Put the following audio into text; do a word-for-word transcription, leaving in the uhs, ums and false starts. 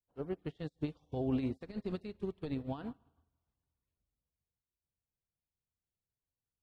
Every Christian is to be holy. Second Timothy two twenty-one.